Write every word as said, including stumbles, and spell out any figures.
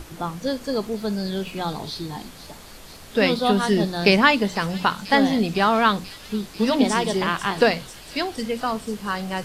很棒，这这个部分真的就需要老师来讲。对，就是给他一个想法，但是你不要让不不用给他一个答案，对，不用直接告诉他应该